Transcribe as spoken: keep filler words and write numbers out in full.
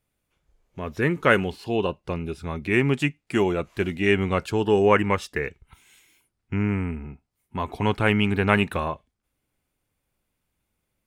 まあ前回もそうだったんですが、ゲーム実況をやってるゲームがちょうど終わりまして、うーん、まあこのタイミングで何か